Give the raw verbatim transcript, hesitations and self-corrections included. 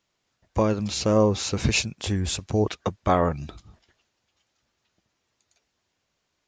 by themselves sufficient to support a baron.